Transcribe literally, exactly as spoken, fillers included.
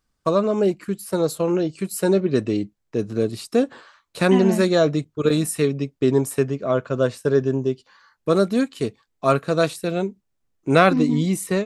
falan ama iki üç sene sonra, iki üç sene bile değil dediler işte. Kendimize Evet. geldik, burayı sevdik, benimsedik, arkadaşlar edindik. Bana diyor ki arkadaşların Hı nerede hı. iyiyse